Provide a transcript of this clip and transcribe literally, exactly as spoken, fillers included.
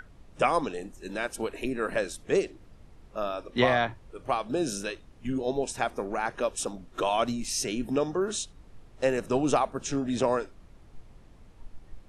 dominant, and that's what Hader has been. Uh, the problem, yeah. The problem is, is that you almost have to rack up some gaudy save numbers, and if those opportunities aren't